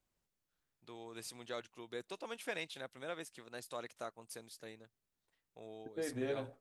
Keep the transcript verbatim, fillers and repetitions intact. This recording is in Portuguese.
do, desse Mundial de Clube. É totalmente diferente, né? A primeira vez que na história que tá acontecendo isso daí, né? Que O, esse Mundial. doideira.